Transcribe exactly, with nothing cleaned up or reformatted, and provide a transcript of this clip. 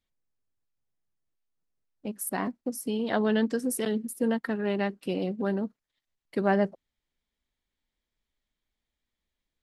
Exacto, sí. Ah, bueno, entonces elegiste una carrera que, bueno, que va de